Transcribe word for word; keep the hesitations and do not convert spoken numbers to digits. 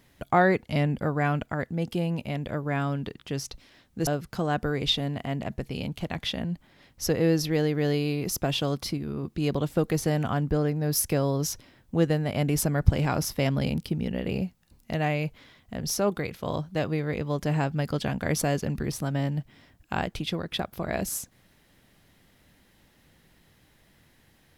art and around art making and around just this of collaboration and empathy and connection. So it was really, really special to be able to focus in on building those skills within the Andy Summer Playhouse family and community. And I am so grateful that we were able to have Michael John Garces and Bruce Lemon uh, teach a workshop for us.